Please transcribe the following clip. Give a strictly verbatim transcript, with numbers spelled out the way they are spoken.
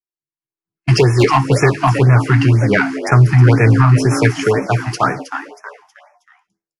It is the opposite of an aphrodisiac, something that enhances sexual appetite.